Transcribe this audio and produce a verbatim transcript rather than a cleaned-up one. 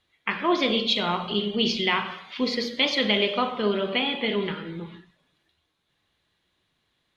A causa di ciò il Wisła fu sospeso dalle coppe europee per un anno.